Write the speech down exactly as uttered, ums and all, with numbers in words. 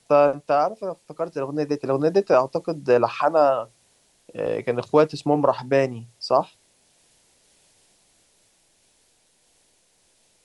فانت عارف، انا افتكرت الاغنيه ديت الاغنيه ديت اعتقد لحنها آه، كان اخوات اسمهم رحباني، صح؟